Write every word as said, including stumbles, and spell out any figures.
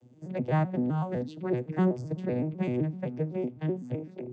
The gap in knowledge when it comes to treating pain effectively and safely.